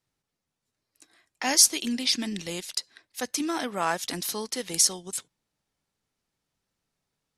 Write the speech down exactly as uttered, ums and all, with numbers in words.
As the Englishmen left, Fatima arrived and filled her vessel with water.